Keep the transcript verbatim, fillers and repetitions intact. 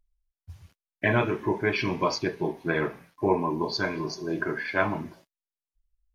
Another professional basketball player, former Los Angeles Lakers Shamond.